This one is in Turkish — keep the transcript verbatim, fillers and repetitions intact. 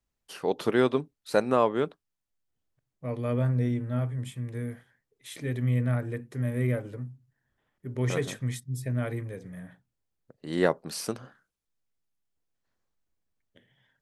Oturuyordum. Sen ne yapıyorsun? Vallahi ben de iyiyim. Ne yapayım şimdi? İşlerimi yeni hallettim, eve geldim. Bir Hı boşa hı. çıkmıştım, seni arayayım dedim ya. İyi yapmışsın.